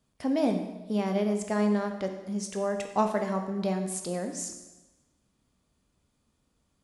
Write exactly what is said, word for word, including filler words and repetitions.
"Come in," he added as Guy knocked at his door to offer to help him downstairs.